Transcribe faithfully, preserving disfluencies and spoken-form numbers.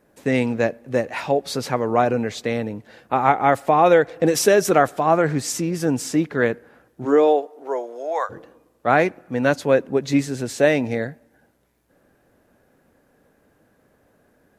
thing that, that helps us have a right understanding. Our, our Father, and it says that our Father who sees in secret will reward, right? I mean, that's what, what Jesus is saying here.